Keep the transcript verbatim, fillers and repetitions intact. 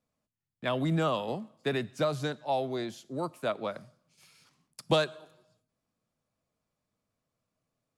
Now, we know that it doesn't always work that way. But